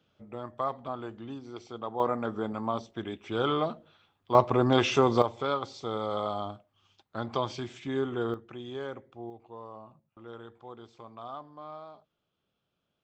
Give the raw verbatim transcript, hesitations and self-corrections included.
d'un pape dans l'Église, c'est d'abord un événement spirituel. La première chose à faire, c'est euh, intensifier les prières pour euh, le repos de son âme.